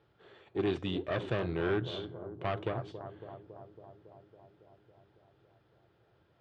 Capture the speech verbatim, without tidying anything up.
It is the F N Nerds podcast.